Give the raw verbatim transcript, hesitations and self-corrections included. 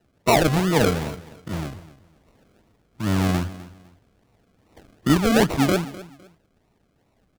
말을 한 거예요. 음. 음. 일본의 기본